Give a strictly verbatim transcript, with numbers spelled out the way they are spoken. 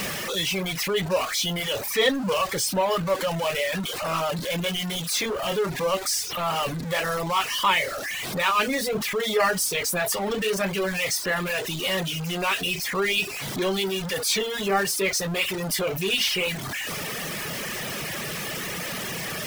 is you need three books. You need a thin book, a smaller book on one end, um, and then you need two other books um, that are a lot higher. Now, I'm using three yardsticks, and that's only because I'm doing an experiment at the end. You do not need three. You only need the two yardsticks and make it into a V shape.